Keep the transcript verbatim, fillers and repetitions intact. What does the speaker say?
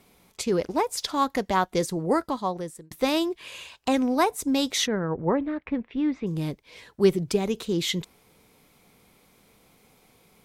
to it. Let's talk about this workaholism thing, and let's make sure we're not confusing it with dedication.